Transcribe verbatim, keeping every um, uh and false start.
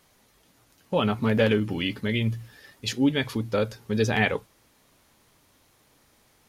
Holnap majd előbújik megint, és úgy megfuttat, hogy az árok